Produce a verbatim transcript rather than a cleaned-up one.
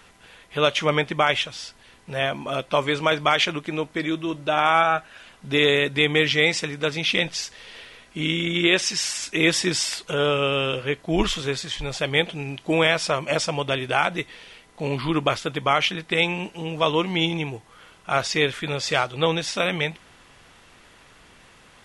relativamente baixas, né? Talvez mais baixa do que no período da, de, de emergência ali das enchentes. E esses, esses uh, recursos, esses financiamentos, com essa, essa modalidade, com um juro bastante baixo, ele tem um valor mínimo a ser financiado, não necessariamente